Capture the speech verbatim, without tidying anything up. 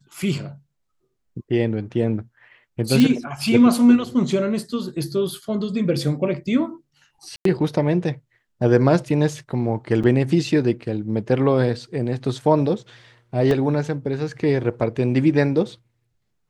fija. Entiendo, entiendo. Sí, Entonces, así lo que- más o menos funcionan estos, estos fondos de inversión colectivo. sí, justamente. Además, tienes como que el beneficio de que al meterlo es, en estos fondos, hay algunas empresas que reparten dividendos